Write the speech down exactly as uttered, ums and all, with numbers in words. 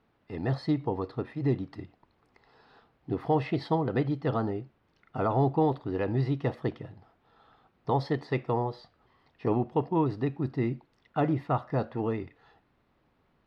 et merci pour votre fidélité. Nous franchissons la Méditerranée à la rencontre de la musique africaine. Dans cette séquence, je vous propose d'écouter Ali Farka Touré